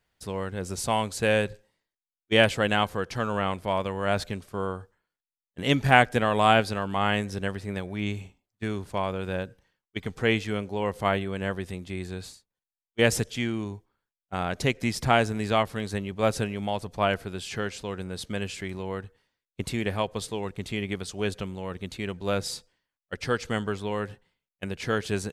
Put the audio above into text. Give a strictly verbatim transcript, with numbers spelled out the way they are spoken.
Lord, as the song said, we ask right now for a turnaround, Father. We're asking for an impact in our lives and our minds and everything that we do, Father, that we can praise you and glorify you in everything, Jesus. We ask that you uh, take these tithes and these offerings and you bless it and you multiply it for this church, Lord, in this ministry, Lord. Continue to help us, Lord. Continue to give us wisdom, Lord. Continue to bless our church members, Lord, and the church as